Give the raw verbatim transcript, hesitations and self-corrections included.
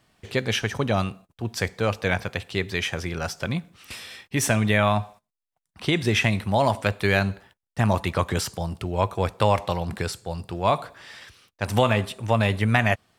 Kérdés, hogy hogyan tudsz egy történetet egy képzéshez illeszteni, hiszen ugye a képzéseink ma alapvetően tematika központúak, vagy tartalom központúak, tehát van egy, van egy menet